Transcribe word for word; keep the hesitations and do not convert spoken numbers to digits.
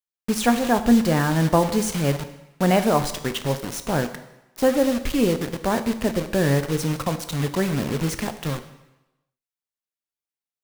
He strutted up and down and bobbed his head whenever Osterbridge Hawsey spoke, so that it appeared that the brightly feathered bird was in constant agreement with his captor.